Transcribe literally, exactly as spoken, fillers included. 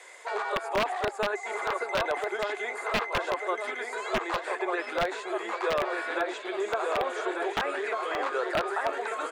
Und das war's besser halt die Fresse deiner Flüchtlingsnachbarschaft. Natürlich sind wir nicht in der gleichen Liga. Ich bin in der Forschung so eingegliedert.